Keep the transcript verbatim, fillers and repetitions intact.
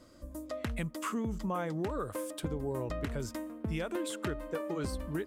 and prove my worth to the world, because the other script that was written